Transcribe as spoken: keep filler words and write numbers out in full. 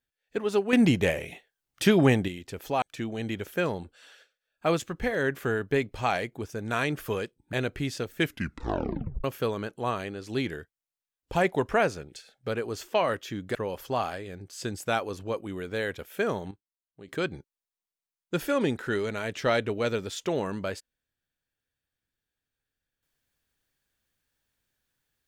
It was a windy day. Too windy to fly, too windy to film. I was prepared for big pike with a nine foot and a piece of fifty pound filament line as leader. Pike were present, but it was far too gut to throw a fly, and since that was what we were there to film, we couldn't. The filming crew and I tried to weather the storm by